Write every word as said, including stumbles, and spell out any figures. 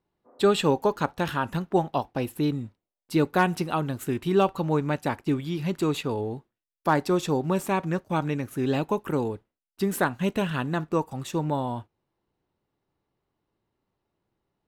โจโฉก็ขับทหารทั้งปวงออกไปสิ้นเจียวก้านจึงเอาหนังสือที่ลอบขโมยมาจากจิวยี่ให้โจโฉฝ่ายโจโฉเมื่อทราบเนื้อความในหนังสือแล้วก็โกรธจึงสั่งให้ทหารนำตัวของชัวมอ